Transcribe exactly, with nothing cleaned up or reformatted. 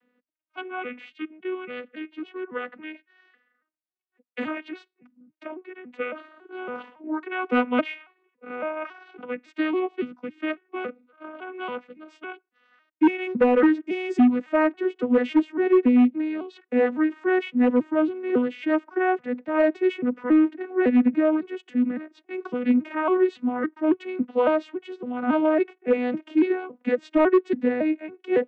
I'm not interested in doing it. It just would wreck me. I just don't get into uh, working out that much. Uh, I like to stay a little physically fit, but uh, I'm not fitness fit. Eating better is easy with Factor's delicious, ready-to-eat meals. Every fresh, never frozen meal is chef-crafted, dietitian approved, and ready to go in just two minutes, including Calorie Smart, Protein Plus, which is the one I like, and Keto. Get started today and get